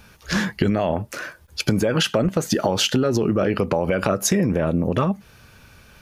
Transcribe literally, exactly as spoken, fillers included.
Genau. Ich bin sehr gespannt, was die Aussteller so über ihre Bauwerke erzählen werden, oder?